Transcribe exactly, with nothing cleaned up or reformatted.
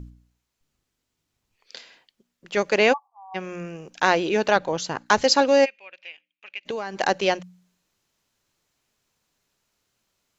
Yo creo que... mm, ah, y otra cosa, ¿haces algo de deporte? Porque tú ant- a ti antes